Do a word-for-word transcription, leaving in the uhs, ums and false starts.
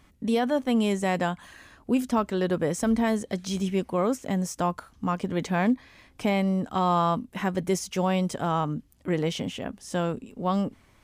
The other thing is that uh, we've talked a little bit. Sometimes a G D P growth and stock market return can uh, have a disjoint um, relationship. So one